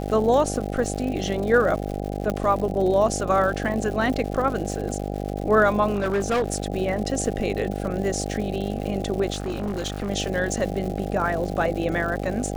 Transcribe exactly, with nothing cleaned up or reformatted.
the loss of prestige in Europe, the probable loss of our transatlantic provinces, were among the results to be anticipated from this treaty into which the English commissioners had been beguiled by the Americans.